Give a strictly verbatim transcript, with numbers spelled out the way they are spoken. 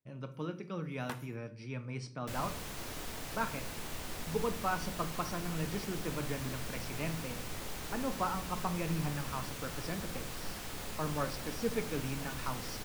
and the political reality that G M A spelled out? Bakit? Bukod pa sa pagpasa ng legislative agenda ng presidente, ano pa ang kapangyarihan ng House of Representatives? Or more specifically, ng House